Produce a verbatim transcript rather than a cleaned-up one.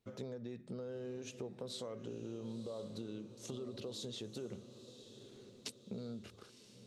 tinha dito, mas estou a pensar em mudar de fazer outra licenciatura. Hum,